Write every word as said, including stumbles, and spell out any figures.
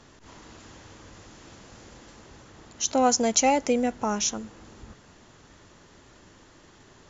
что означает имя паша